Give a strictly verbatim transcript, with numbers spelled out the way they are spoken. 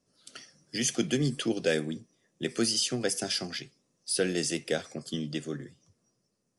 Jusqu'au demi-tour d'Hawi, les positions restent inchangées, seuls les écarts continuent d'évoluer.